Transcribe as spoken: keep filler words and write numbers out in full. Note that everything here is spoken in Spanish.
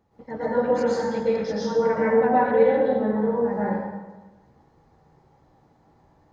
Empezando por los arquitectos Juan Ramón Barberón y Manuel González.